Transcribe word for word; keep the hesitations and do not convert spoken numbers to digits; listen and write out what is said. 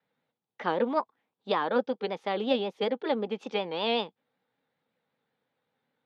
கருமம்! யாரோ துப்பின சளிய என் செருப்புல மிதிச்சுட்டேனே!